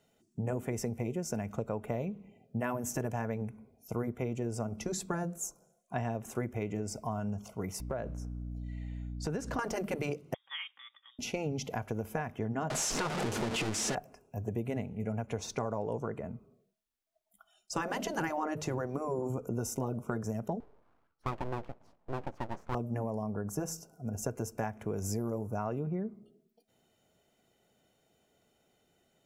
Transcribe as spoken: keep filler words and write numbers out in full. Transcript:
no facing pages, and I click OK. Now instead of having three pages on two spreads, I have three pages on three spreads. So this content can be changed after the fact. You're not stuck with what you set at the beginning. You don't have to start all over again. So I mentioned that I wanted to remove the slug, for example. So I can make it, make it so the slug no longer exists. I'm going to set this back to a zero value here.